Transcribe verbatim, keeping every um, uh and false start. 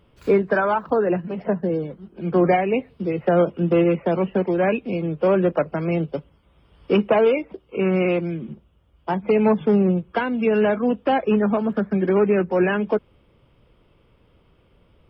el trabajo de las mesas de rurales, de, de desarrollo rural en todo el departamento. Esta vez eh, hacemos un cambio en la ruta y nos vamos a San Gregorio de Polanco.